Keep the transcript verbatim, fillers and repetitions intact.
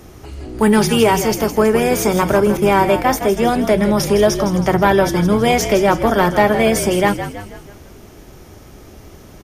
Buenos días. Este jueves en la provincia de Castellón tenemos cielos con intervalos de nubes que ya por la tarde se irán